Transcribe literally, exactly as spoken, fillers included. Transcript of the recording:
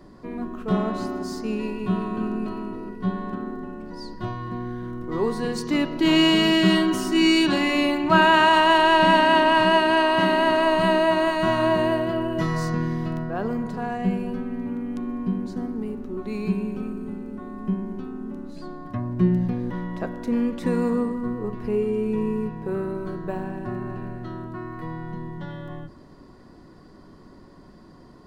Across the seas, roses dipped in sealing wax, valentines and maple leaves tucked into a paper bag.